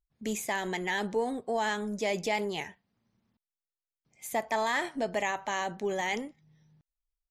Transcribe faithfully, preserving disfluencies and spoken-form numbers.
bisa menabung uang jajannya. Setelah beberapa bulan,